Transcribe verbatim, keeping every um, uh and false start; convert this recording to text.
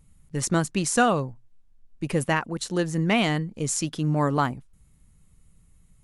This must be so, because that which lives in man is seeking more life.